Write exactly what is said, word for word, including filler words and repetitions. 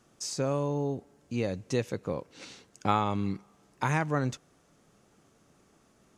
So, yeah, difficult. Um, I have run into